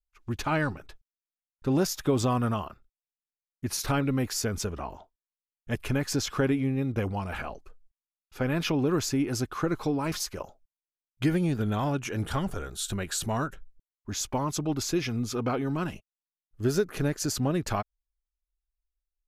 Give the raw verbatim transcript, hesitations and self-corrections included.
retirement. The list goes on and on. It's time to make sense of it all. At Connexus Credit Union, they want to help. Financial literacy is a critical life skill, giving you the knowledge and confidence to make smart, responsible decisions about your money. Visit Connexus Money Talk.